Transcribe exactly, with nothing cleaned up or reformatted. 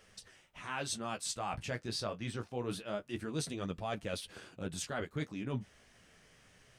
has not stopped. Check this out. These are photos. Uh, if you're listening on the podcast, uh, describe it quickly. You know,